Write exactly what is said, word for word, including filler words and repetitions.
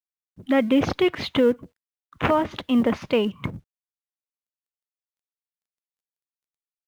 The district stood first in the state.